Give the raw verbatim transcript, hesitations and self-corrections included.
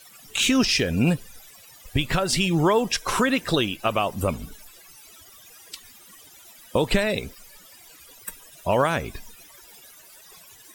because he wrote critically about them. Okay. All right.